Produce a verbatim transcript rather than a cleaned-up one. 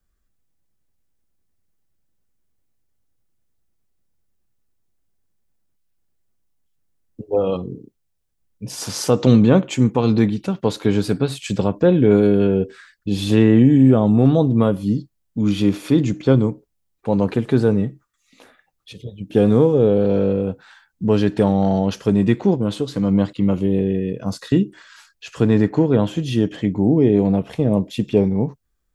Bah, ça, ça tombe bien que tu me parles de guitare parce que je sais pas si tu te rappelles, euh, j'ai eu un moment de ma vie où j'ai fait du piano pendant quelques années. J'ai fait du piano. Euh, bon, j'étais en, je prenais des cours, bien sûr, c'est ma mère qui m'avait inscrit. Je prenais des cours et ensuite j'y ai pris goût et on a pris un petit piano.